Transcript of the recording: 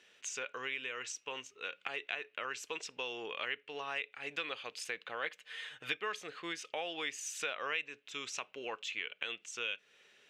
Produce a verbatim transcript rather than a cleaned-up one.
It's a really a respons uh, I, I, a responsible reply. I don't know how to say it correct. The person who is always uh, ready to support you and uh,